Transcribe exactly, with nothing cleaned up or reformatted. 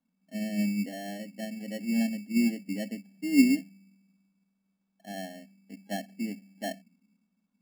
and uh, then whatever you want to do with the other two, uh, with that two is set.